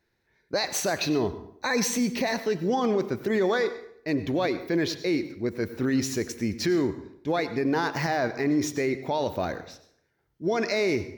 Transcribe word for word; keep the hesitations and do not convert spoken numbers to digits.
That sectional, I C Catholic won with a three oh eight, and Dwight finished eighth with a three sixty-two. Dwight did not have any state qualifiers. one A,